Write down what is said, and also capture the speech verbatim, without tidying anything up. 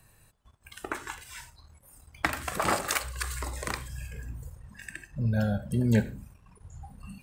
N tiếng Nhật